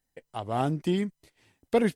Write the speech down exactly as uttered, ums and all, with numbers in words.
avanti, per